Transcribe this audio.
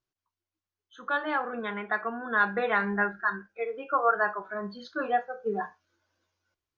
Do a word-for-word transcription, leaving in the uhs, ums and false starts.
Sukaldea Urruñan eta komuna beran dauzkan Erdiko Bordako Frantzisko irazoki da.